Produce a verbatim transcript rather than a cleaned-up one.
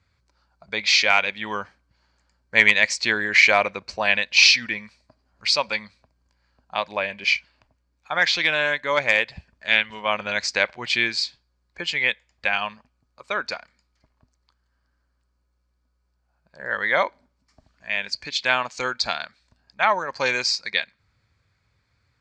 a big shot. If you were maybe an exterior shot of the planet shooting or something outlandish. I'm actually going to go ahead and move on to the next step, which is pitching it down a third time. There we go. And it's pitched down a third time. Now we're going to play this again.